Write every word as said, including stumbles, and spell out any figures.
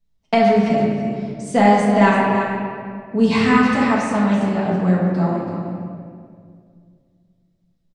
everything says that we have to have some idea of where we're going.